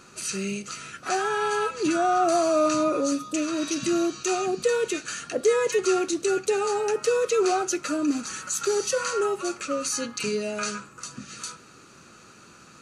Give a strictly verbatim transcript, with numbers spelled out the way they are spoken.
Say I'm yours. Do do do do do do. I do do do do do do. Do you want to come on? Scooch on over closer, dear.